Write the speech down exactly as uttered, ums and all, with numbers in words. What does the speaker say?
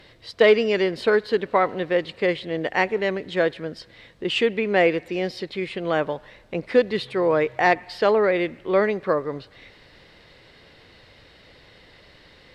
stating it inserts the Department of Education into academic judgments that should be made at the institution level and could destroy accelerated learning programs